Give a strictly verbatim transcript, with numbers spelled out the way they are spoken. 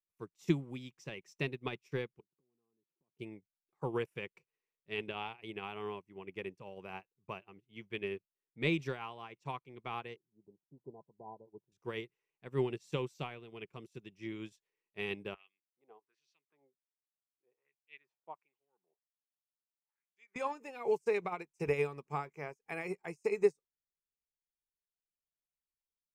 for two weeks. I extended my trip. What's going on is fucking horrific. And, uh, you know, I don't know if you want to get into all that, but um, you've been a major ally talking about it. You've been speaking up about it, which is great. Everyone is so silent when it comes to the Jews. And, um, you know, this is something, it, it is fucking horrible. The only thing I will say about it today on the podcast, and I, I say this